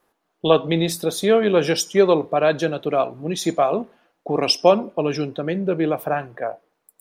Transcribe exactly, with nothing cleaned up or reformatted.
L'administració i la gestió del Paratge Natural Municipal correspon a l'Ajuntament de Vilafranca.